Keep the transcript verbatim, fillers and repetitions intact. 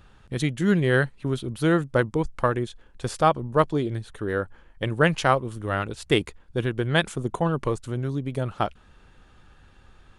As he drew near, he was observed by both parties to stop abruptly in his career and wrench out of the ground a stake that had been meant for the corner post of a newly begun hut.